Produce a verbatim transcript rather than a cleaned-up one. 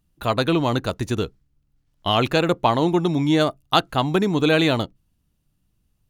കടകളുമാണ് കത്തിച്ചത്, ആൾക്കാരുടെ പണവും കൊണ്ട് മുങ്ങിയ ആ കമ്പനി മുതലാളിയാണ്.